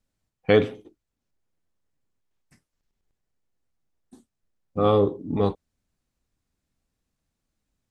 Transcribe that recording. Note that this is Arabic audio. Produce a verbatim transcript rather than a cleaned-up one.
حلو. اه ما